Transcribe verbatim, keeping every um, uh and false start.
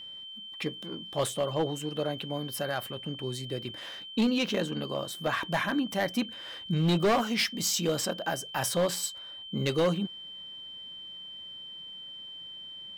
که پاسدارها حضور دارن که ما اینو سر افلاطون توضیح دادیم. این یکی از اون نگاه است و به همین ترتیب نگاهش به سیاست از اساس نگاهی